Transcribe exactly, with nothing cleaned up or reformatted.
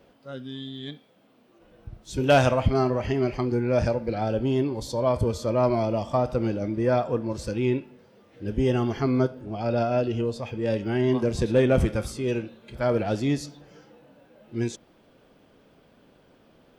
بسم الله الرحمن الرحيم. الحمد لله رب العالمين، والصلاة والسلام على خاتم الأنبياء والمرسلين نبينا محمد وعلى آله وصحبه أجمعين. درس الليلة في تفسير الكتاب العزيز من